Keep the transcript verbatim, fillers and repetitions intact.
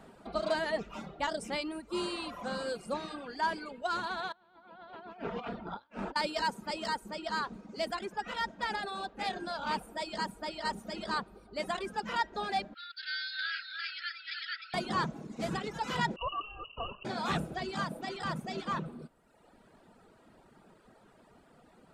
car c'est nous qui faisons la loi. Ça ira, ça ira, ça ira, les aristocrates à la lanterne race. Ça ira, ça ira, ça ira, les aristocrates ont les ça ira, les aristocrates race. Ça ira, ça ira, ça ira.